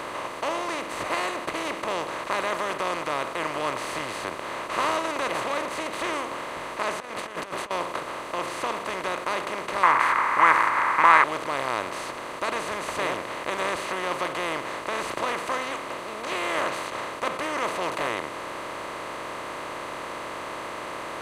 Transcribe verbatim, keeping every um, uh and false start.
Only ten people had ever done that in one season. Haaland at twenty-two has entered the talk of something that I can count with my, with my hands. That is insane in the history of a game that has played for years. The beautiful game.